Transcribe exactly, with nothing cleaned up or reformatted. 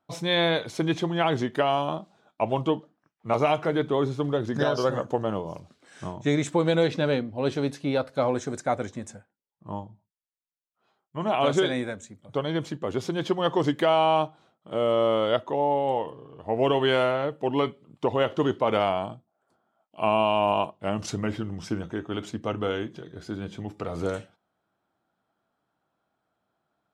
vlastně se něčemu nějak říká a on to na základě toho, že se tomu tak říká, jasně, to tak pojmenoval. No. Že když pojmenuješ, nevím, Holešovický jatka, Holešovická tržnice. No. No ne, ale to že, není ten případ. To není ten případ, že se něčemu jako říká e, jako hovorově podle toho, jak to vypadá a já jen přemýšlím, že musí nějaký takovýhle případ být, jak se něčemu v Praze.